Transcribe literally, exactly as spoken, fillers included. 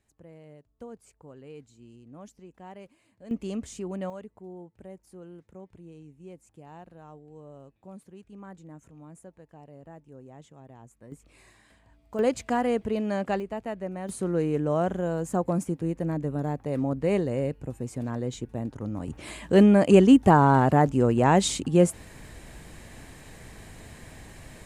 spre toți colegii noștri care în timp și uneori cu prețul propriei vieți chiar au construit imaginea frumoasă pe care Radio Iași o are astăzi. Colegi care, prin calitatea demersului lor, s-au constituit în adevărate modele profesionale și pentru noi. În elita Radio Iași este